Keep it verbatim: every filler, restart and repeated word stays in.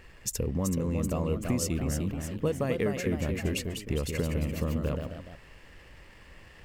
It's a one million dollars pre-seed round led by Airtree Ventures, the Australian firm Bell.